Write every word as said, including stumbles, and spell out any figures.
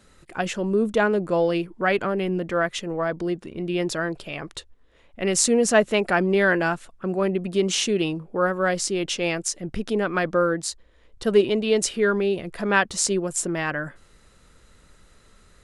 I shall move down the gully right on in the direction where I believe the Indians are encamped, and as soon as I think I'm near enough, I'm going to begin shooting wherever I see a chance and picking up my birds till the Indians hear me and come out to see what's the matter.